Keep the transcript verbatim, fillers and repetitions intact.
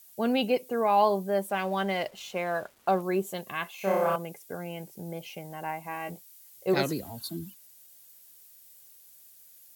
when we get through all of this, I want to share a recent Astral Realm experience mission that I had. It That'll was, be awesome.